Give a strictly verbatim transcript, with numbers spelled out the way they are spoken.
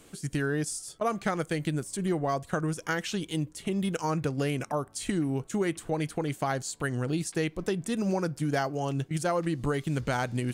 theorists, but I'm kind of thinking that Studio Wildcard was actually intending on delaying Arc two to a twenty twenty-five spring release date, but they didn't want to do that one because that would be breaking the bad news